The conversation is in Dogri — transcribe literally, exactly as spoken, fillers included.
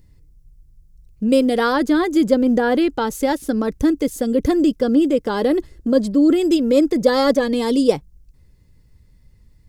में नराज आं जे जमींदारें पासेआ समर्थन ते संगठन दी कमी दे कारण मजदूरें दी मेह्नत जाया जाने आह्‌ली ऐ।